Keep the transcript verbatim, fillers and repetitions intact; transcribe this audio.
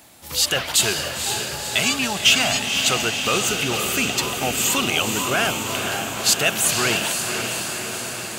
Step two. Aim your chair so that both of your feet are fully on the ground. Step three.